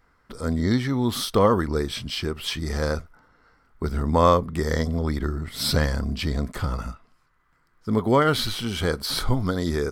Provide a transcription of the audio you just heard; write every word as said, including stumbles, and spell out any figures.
unusual star relationships she had with her mob gang leader, Sam Giancana. The McGuire sisters had so many hits